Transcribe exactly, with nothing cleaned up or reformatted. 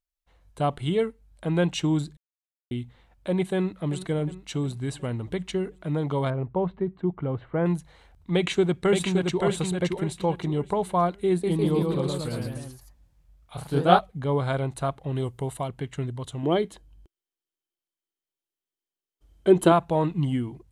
tap here and then choose anything. I'm just gonna choose this random picture and then go ahead and post it to close friends. Make sure the person sure that the you person are suspecting stalking your profile is in your close friends. friends. After that, go ahead and tap on your profile picture in the bottom right and tap on new.